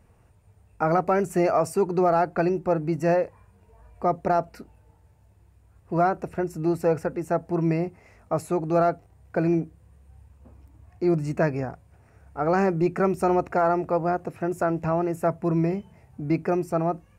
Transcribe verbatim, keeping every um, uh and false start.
अगला पॉइंट से अशोक द्वारा कलिंग पर विजय कब प्राप्त हुआ? तो फ्रेंड्स दो सौ इकसठ ईसा पूर्व में अशोक द्वारा कलिंग युद्ध जीता गया। अगला है विक्रम संवत का आरंभ कब हुआ? तो फ्रेंड्स अंठावन ईसा पूर्व में विक्रम संवत